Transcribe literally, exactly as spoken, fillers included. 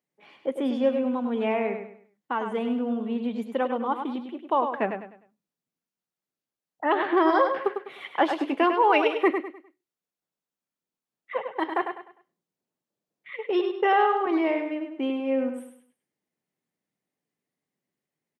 Esses dias eu vi uma mulher fazendo um vídeo de estrogonofe de pipoca. Aham. Acho que fica ruim. Então, mulher, meu Deus.